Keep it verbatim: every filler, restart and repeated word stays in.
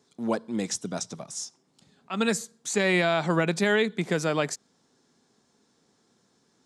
what makes The Best of Us? I'm going to say uh, Hereditary because I like...